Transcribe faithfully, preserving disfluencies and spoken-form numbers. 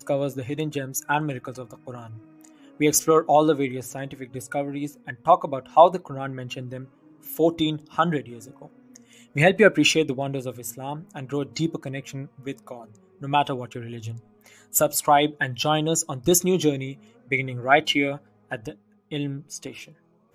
covers the hidden gems and miracles of the Quran. We explore all the various scientific discoveries and talk about how the Quran mentioned them fourteen hundred years ago. We help you appreciate the wonders of Islam and grow a deeper connection with God, no matter what your religion. Subscribe and join us on this new journey beginning right here at the Ilm Station.